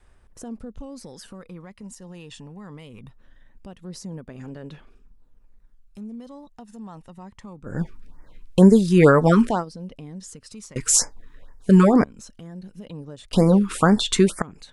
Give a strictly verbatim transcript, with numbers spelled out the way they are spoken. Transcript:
Some proposals for a reconciliation were made, but were soon abandoned. In the middle of the month of October, in the year one thousand sixty-six, the Normans and the English came front to front.